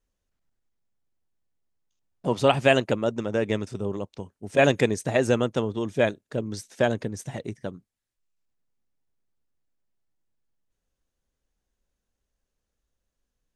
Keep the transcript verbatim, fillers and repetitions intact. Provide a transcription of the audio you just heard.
هو بصراحة فعلا كان مقدم أداء جامد في دوري الأبطال، وفعلا كان يستحق زي ما أنت ما بتقول، فعلا كان مست- فعلا كان يستحق يكمل.